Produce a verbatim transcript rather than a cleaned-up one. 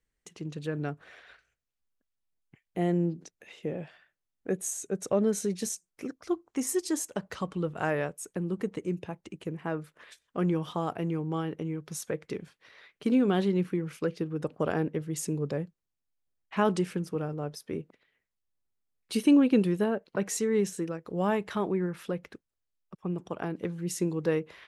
intergender. And yeah, it's it's honestly just look look this is just a couple of ayats, and look at the impact it can have on your heart and your mind and your perspective. Can you imagine if we reflected with the Quran every single day? How different would our lives be? Do you think we can do that? Like seriously, like why can't we reflect upon the Quran every single day